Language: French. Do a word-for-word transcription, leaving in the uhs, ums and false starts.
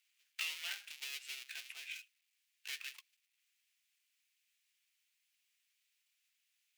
Tomates ou base crème fraîche? T'avais pris quoi?